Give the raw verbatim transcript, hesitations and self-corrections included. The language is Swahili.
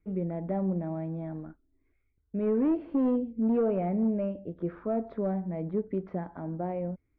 binadamu na wanyama. Mirihi ndiyo ya nne ikifuatwa na Jupiter ambayo